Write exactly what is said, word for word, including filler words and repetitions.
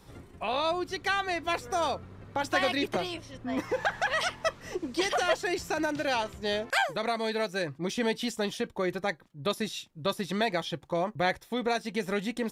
O, uciekamy, patrz to! Patrz tego drifta. G T A sześć San Andreas, nie? Dobra, moi drodzy, musimy cisnąć szybko i to tak dosyć, dosyć mega szybko, bo jak twój bracik jest rodzikiem